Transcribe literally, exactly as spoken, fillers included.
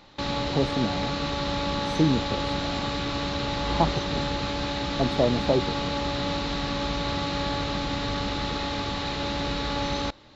personnel, senior personnel, capital, and so on and so forth.